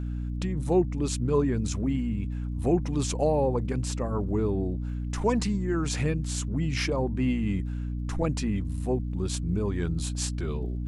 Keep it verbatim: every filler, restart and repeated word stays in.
Devoteless millions we, voteless all against our will, twenty years hence we shall be, twenty voteless millions still.